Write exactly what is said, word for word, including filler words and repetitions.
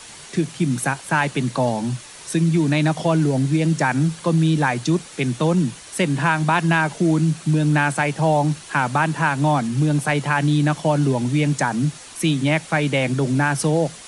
ถูกทิ่มสะทรายเป็นกองซึ่งอยู่ในนครหลวงเวียงจันทน์ก็มีหลายจุดเป็นต้นเส้นทางบ้านนาคูนเมืองนาไซทองหาบ้านทางอนเมืองไซธานีนครหลวงเวียงจันทน์สี่แยกไฟแดงดงนาโซก